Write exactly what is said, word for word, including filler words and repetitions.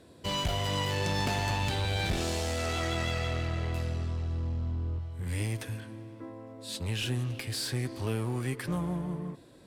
Вітер сніжинки сипле у вікно.